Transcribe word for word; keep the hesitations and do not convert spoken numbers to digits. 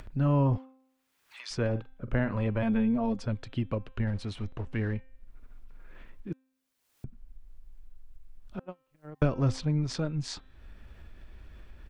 No, he said, apparently abandoning all attempt to keep up appearances with Porphyry. I don't care about lessening the sentence.